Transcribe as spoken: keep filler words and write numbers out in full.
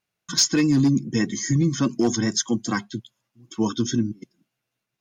Verstrengeling bij de gunning van overheidscontracten moet worden vermeden.